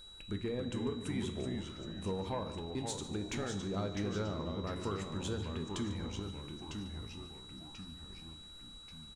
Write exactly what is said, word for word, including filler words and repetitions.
began to look feasible, though Hart instantly turned the idea down when I first presented it to him.